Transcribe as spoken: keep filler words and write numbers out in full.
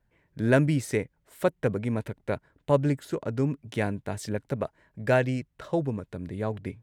ꯂꯝꯕꯤꯁꯦ ꯐꯠꯇꯕꯒꯤ ꯃꯊꯛꯇ ꯄꯕ꯭ꯂꯤꯛꯁꯨ ꯑꯗꯨꯝ ꯒ꯭ꯌꯥꯟ ꯇꯥꯁꯤꯜꯂꯛꯇꯕ ꯒꯥꯔꯤ ꯊꯧꯕ ꯃꯇꯝꯗ ꯌꯥꯎꯗꯦ꯫